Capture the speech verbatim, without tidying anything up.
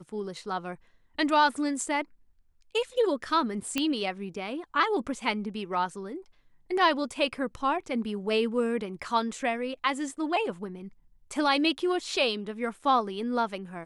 the foolish lover, and Rosalind said, "If you will come and see me every day, I will pretend to be Rosalind, and I will take her part and be wayward and contrary, as is the way of women, till I make you ashamed of your folly in loving her."